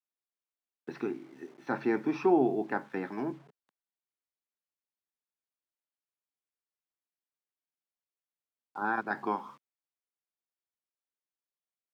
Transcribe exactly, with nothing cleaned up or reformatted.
Parce que ça fait un peu chaud au Cap-Vert, non? Ah, d'accord.